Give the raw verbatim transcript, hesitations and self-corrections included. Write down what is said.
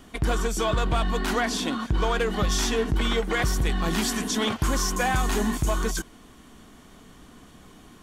Cause it's all about progression. Loiterers should be arrested. I used to drink Cristal, them fuckers